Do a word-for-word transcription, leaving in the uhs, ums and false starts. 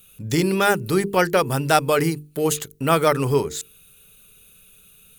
दिनमा दुईपल्ट भन्दा बढी पोस्ट नगर्नुहोस्।